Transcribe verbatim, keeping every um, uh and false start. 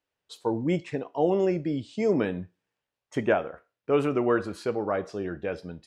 for we can only be human together. Those are the words of civil rights leader Desmond Tutu.